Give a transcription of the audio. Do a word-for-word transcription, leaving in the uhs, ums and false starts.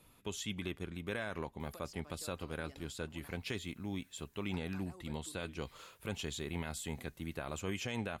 possibile per liberarlo, come ha fatto in passato per altri ostaggi francesi. Lui, sottolinea, è l'ultimo ostaggio francese rimasto in cattività. La sua vicenda